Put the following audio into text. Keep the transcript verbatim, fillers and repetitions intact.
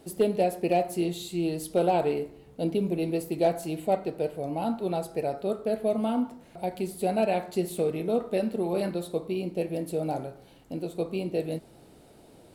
Sistem de aspirație și spălare în timpul investigației foarte performant, un aspirator performant, achiziționarea accesoriilor pentru o endoscopie intervențională. Endoscopie intervențională